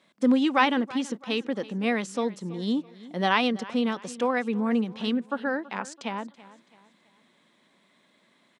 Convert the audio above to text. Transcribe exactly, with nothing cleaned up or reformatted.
Then will you write on a piece of paper that the mare is sold to me, and that I am to clean out the store every morning in payment for her?" asked Tad.